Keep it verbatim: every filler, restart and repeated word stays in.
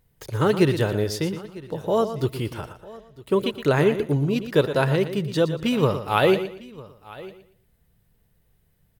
तनख़्वाह गिर जाने से बहुत दुखी था क्योंकि क्लाइंट उम्मीद करता है कि जब भी वह आए